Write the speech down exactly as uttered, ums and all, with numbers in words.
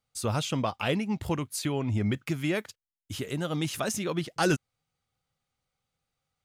Du hast schon bei einigen Produktionen hier mitgewirkt. Ich erinnere mich, ich weiß nicht, ob ich alles